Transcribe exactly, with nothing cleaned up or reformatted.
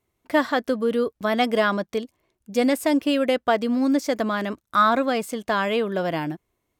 ഖഹതുബുരു വനഗ്രാമത്തിൽ ജനസംഖ്യയുടെ പതിമൂന്ന് ശതമാനം ആറു വയസ്സിൽ താഴെയുള്ളവരാണ്.